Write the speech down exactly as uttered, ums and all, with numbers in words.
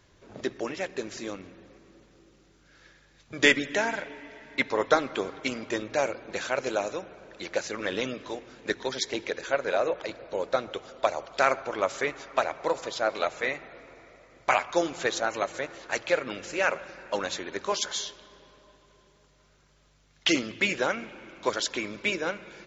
de poner atención, de evitar y por lo tanto intentar dejar de lado, y hay que hacer un elenco de cosas que hay que dejar de lado, hay por lo tanto para optar por la fe, para profesar la fe, para confesar la fe, hay que renunciar a una serie de cosas que impidan, cosas que impidan